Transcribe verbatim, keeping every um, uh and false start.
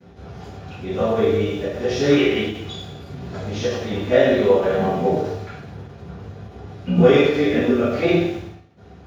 بدوره التشريعي بشكل كامل وغير منقوص، ويكفي أن نؤكد